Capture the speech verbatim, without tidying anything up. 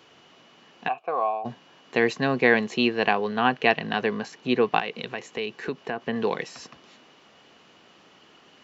After all, there is no guarantee that I will not get another mosquito bite if I stay cooped up indoors.